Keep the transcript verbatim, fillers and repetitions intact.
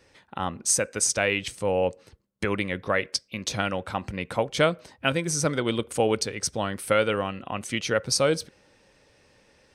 um, set the stage for building a great internal company culture. And I think this is something that we look forward to exploring further on, on future episodes.